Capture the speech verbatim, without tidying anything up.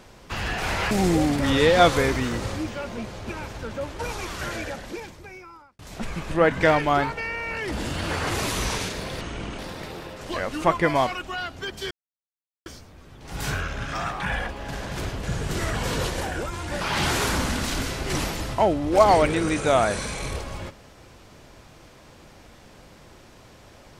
Ooh, yeah, baby. These ugly bastards are really starting to piss me off. Right, come on. Yeah, fuck him up. Oh wow, I nearly died.